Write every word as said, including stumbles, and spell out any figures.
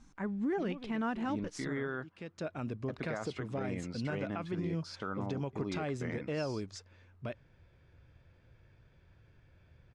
I really cannot help it, sir. And the broadcaster provides another avenue of democratizing the airwaves by